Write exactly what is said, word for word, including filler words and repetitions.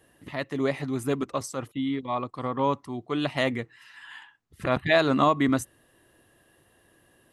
حياة الواحد وإزاي بتأثّر فيه وعلى قراراته وكل حاجة، ففعلًا آه بيمث